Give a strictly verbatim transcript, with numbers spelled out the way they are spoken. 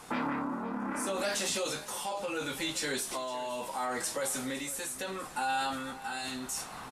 So that just shows a couple of the features of our Expressive MIDI system, um, and